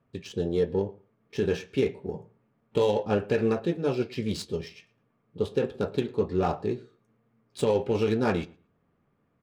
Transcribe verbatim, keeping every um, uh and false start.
apokaliptyczne niebo, czy też piekło, to alternatywna rzeczywistość, dostępna tylko dla tych, co pożegnali